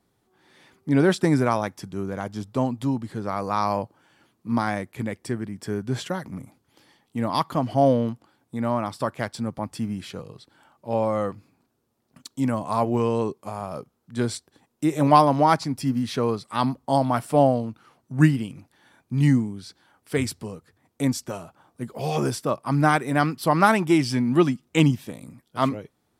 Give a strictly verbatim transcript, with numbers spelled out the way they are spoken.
You know, there's things that I like to do that I just don't do because I allow my connectivity to distract me. You know, I'll come home, you know, and I'll start catching up on T V shows, or, you know, I will uh, just, and while I'm watching T V shows, I'm on my phone reading news, Facebook, Insta, like all this stuff. I'm not, and I'm, so I'm not engaged in really anything. That's I'm, right.